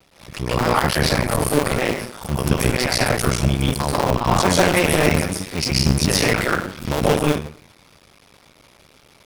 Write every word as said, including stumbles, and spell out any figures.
Lager zijn al voorgerekend, omdat de weekcijfers niet allemaal zijn meegerekend, is het niet zeker mogelijk